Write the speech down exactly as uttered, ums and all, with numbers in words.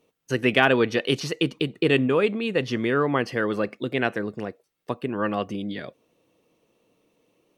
It's like they got to adjust. It just it, it it annoyed me that Jamiro Monteiro was like looking out there looking like fucking Ronaldinho.